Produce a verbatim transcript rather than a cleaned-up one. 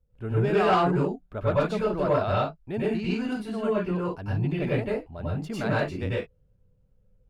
రెండు వేల ఆరులో ప్రపంచ కప్ తర్వాత నేను టీవీలో చూసిన వాటిలో అన్నిటికంటే మంచి మ్యాచ్ ఇదే.